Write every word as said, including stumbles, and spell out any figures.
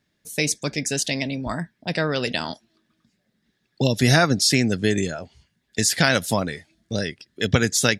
Facebook existing anymore. Like, I really don't. Well, if you haven't seen the video, it's kind of funny. Like, but it's like